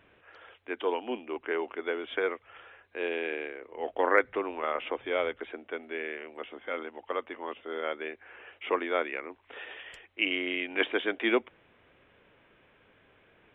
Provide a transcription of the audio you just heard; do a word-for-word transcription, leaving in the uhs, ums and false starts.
de todo o mundo, que é o que debe ser eh, o correcto nunha sociedade que se entende unha sociedade democrática, unha sociedade solidaria, non? E neste sentido